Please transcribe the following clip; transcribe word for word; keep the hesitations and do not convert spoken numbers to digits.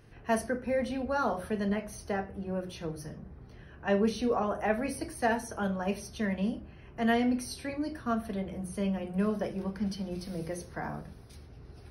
has prepared you well for the next step you have chosen. I wish you all every success on life's journey, and I am extremely confident in saying I know that you will continue to make us proud.